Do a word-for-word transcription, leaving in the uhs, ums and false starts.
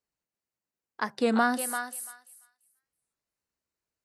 開けます。